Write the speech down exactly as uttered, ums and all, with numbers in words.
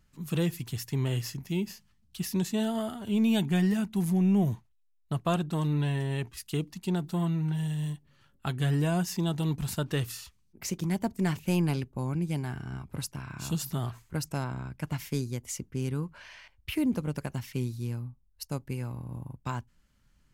βρέθηκε στη μέση της και στην ουσία είναι η αγκαλιά του βουνού. Να πάρει τον ε, επισκέπτη και να τον ε, αγκαλιάσει, να τον προστατεύσει. Ξεκινάτε από την Αθήνα λοιπόν για να προς τα, προς τα καταφύγια της Υπήρου. Ποιο είναι το πρώτο καταφύγιο στο οποίο πάτε?